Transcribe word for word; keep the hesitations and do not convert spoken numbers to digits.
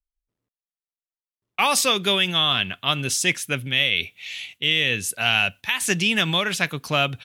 Also going on on the sixth of May is uh, Pasadena Motorcycle Club